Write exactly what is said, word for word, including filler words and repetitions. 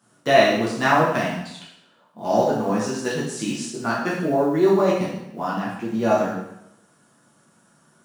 Day was now advanced. All the noises that had ceased the night before reawakened, one after the other.